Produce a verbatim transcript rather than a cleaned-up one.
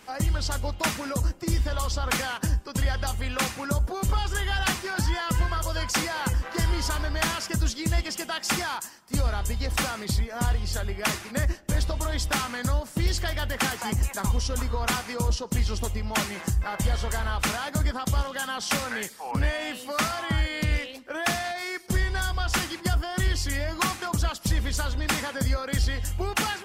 Είμαι σαν κοτόπουλο, τι ήθελα ως αργά. Το τριανταφυλόπουλο που πας ρε γαλακτιόζια. Πούμε από δεξιά. Γεμίσαμε με άσχετους γυναίκες και ταξιά. Τι ώρα πήγε εφτάμιση, άργησα λιγάκι. Ναι, πες το προϊστάμενο, φίσκα η κατεχάκι. Να ακούσω λίγο ράδιο όσο πίσω στο τιμόνι. Να πιάσω κανένα φράγκο και θα πάρω κανένα σόνι. Ναι, η φόρη. Ρε, η πείνα μας έχει πια θερήσει. Εγώ φταίω που σας ψήφισα, μην είχατε διορίσει. Που πας